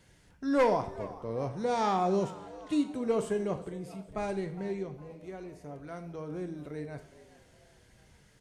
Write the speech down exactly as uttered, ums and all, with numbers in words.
Loas por todos lados, títulos en los principales medios mundiales hablando del Renacimiento.